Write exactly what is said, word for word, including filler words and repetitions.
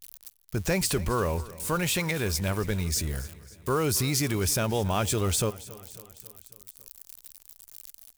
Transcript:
But thanks to Burrow, furnishing it has never been easier. Burrow's easy-to-assemble modular so...